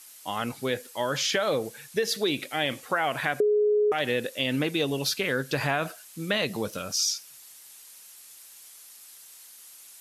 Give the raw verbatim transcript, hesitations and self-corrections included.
on with our show. This week, I am proud, happy, excited, and maybe a little scared to have Meg with us.